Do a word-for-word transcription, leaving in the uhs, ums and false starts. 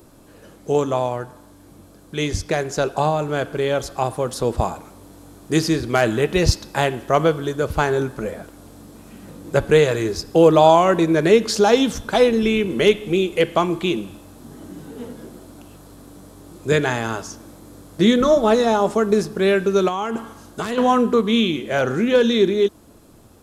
O Lord, please cancel all my prayers offered so far. This is my latest and probably the final prayer. The prayer is, O Lord, in the next life, kindly make me a pumpkin. Then I ask, do you know why I offered this prayer to the Lord? I want to be a really, really